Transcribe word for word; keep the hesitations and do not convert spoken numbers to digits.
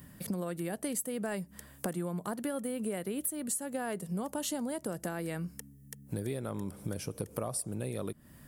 tehnoloģiju attīstībai, par jomu atbildīgie rīcību sagaida no pašiem lietotājiem. Nevienam mēs šo te prasmi neielikt.